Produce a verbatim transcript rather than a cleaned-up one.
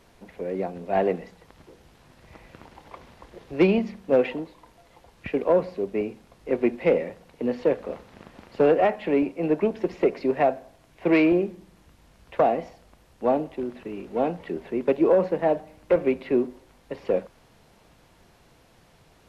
for a young violinist. These motions should also be every pair in a circle, so that actually in the groups of six you have three twice, one, two, three, one, two, three, but you also have every two a circle.